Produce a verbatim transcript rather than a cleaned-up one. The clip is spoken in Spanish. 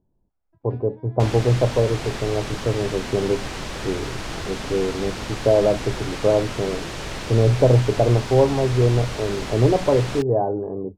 porque pues tampoco está padre que tengas esta sensación de que, de que necesita darte como que, que necesita respetar mejor, más bien en, en una pareja ideal, en mi